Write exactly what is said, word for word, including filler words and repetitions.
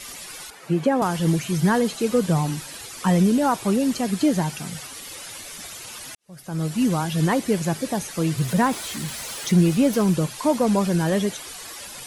Wiedziała, że musi znaleźć jego dom, ale nie miała pojęcia, gdzie zacząć. Postanowiła, że najpierw zapyta swoich braci, czy nie wiedzą, do kogo może należeć